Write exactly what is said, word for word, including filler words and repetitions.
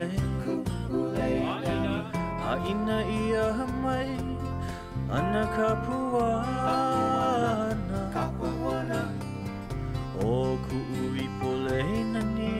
Aina ia mai ana kapuana o ku'ui pole nani